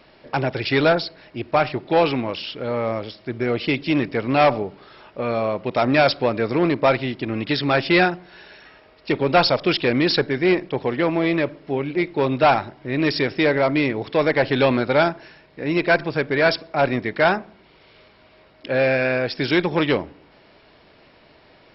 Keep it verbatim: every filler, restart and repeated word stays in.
ανατριχύλας. Υπάρχει ο κόσμος ε, στην περιοχή εκείνη Τυρνάβου, ε, Ποταμιάς που αντεδρούν, υπάρχει η κοινωνική συμμαχία και κοντά σε αυτούς και εμείς, επειδή το χωριό μου είναι πολύ κοντά, είναι σε ευθεία γραμμή οκτώ με δέκα χιλιόμετρα, είναι κάτι που θα επηρεάσει αρνητικά ε, στη ζωή του χωριού.